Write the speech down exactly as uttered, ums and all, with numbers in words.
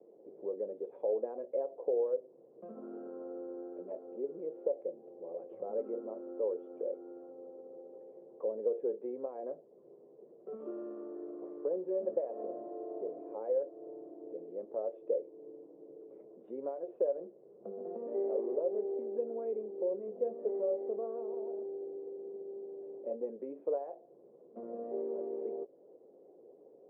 we're going to just hold down an F chord, and that's give me a second while I try to get my story straight. Going to go to a D minor. My friends are in the bathroom, getting higher than the Empire State. G minor seven. A lover, she's been waiting for me just across the bar. And then B flat.